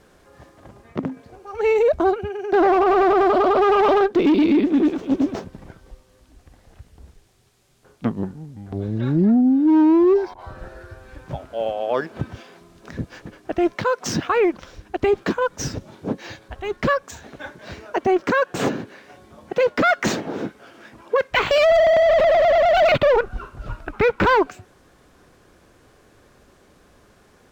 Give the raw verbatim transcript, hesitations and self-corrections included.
Oh. A Dave Cox hired. A Dave Cox. A Dave Cox. A Dave Cox. A Dave Cox. What the hell are you doing? A Dave Cox.